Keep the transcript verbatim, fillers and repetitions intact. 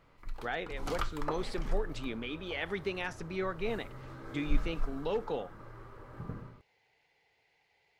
right? And what's the most important to you? Maybe everything has to be organic. Do you think local